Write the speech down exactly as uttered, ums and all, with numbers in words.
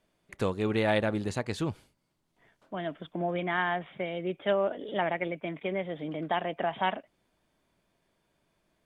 Geurea erabil dezakezu? Bueno, pues como bien has eh, dicho, la verdad que la intención es eso, intentar retrasar